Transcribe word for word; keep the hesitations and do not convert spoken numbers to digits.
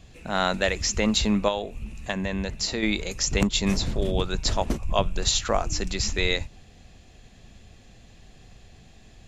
uh, that extension bolt, and then the two extensions for the top of the struts are just there.